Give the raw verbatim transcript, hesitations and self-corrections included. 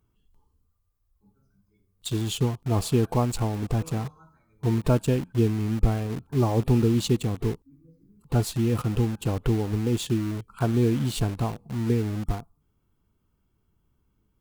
只是说老师也观察我们大家，我们大家也明白劳动的一些角度，但是也很多角度我们类似于还没有意想到，没有明白。